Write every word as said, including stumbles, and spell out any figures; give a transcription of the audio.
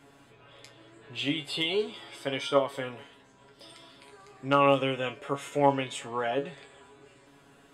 G T finished off in none other than Performance Red.